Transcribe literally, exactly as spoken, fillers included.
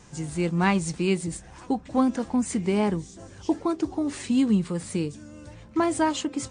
dizer mais vezes o quanto a considero, o quanto confio em você, mas acho que